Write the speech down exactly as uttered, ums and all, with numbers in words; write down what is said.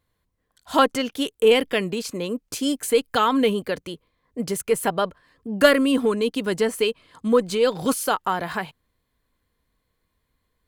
Hotel کی air conditioning ٹھیک سے کام نہیں کرتی، جس کے سبب گرمی ہونے کی وجہ سے مجھے غصہ آ رہا ہے۔